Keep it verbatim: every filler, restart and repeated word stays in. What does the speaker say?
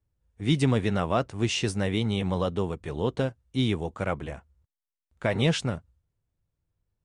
видимо, виноват в исчезновении молодого пилота и его корабля. Конечно,